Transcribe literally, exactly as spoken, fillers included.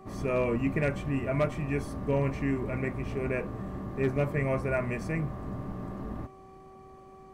So you can actually, I'm actually just going through and making sure that there's nothing else that I'm missing.